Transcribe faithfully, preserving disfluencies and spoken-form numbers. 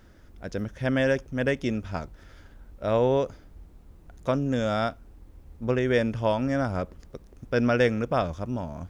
อาจจะแค่ไม่ได้ไม่ได้กินผักแล้วก้อนเนื้อบริเวณท้องเนี่ยนะครับเป็นมะเร็งหรือเปล่าครับหมอ